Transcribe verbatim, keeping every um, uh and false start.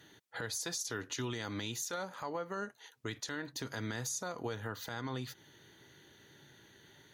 Her sister Julia Mesa, however, returned to Emesa with her family.